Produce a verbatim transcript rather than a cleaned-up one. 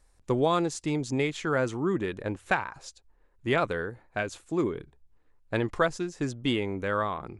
The one esteems nature as rooted and fast, the other as fluid, and impresses his being thereon.